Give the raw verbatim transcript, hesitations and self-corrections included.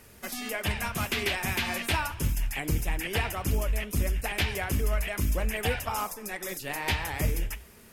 She a win nobody else. Anytime me a go pour them, same time me a do them. When me rip off the negligee.